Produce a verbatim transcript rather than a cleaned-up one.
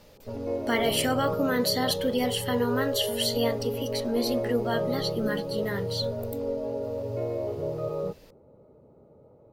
Per això va començar a estudiar els fenòmens científics més improbables i marginals.